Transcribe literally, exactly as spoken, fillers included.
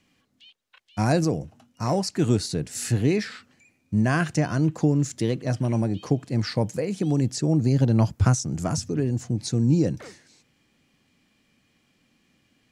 Also, ausgerüstet, frisch, nach der Ankunft direkt erstmal nochmal geguckt im Shop, welche Munition wäre denn noch passend? Was würde denn funktionieren?